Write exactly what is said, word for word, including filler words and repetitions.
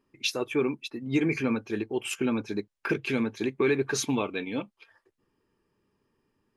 işte atıyorum işte yirmi kilometrelik, otuz kilometrelik, kırk kilometrelik böyle bir kısmı var deniyor.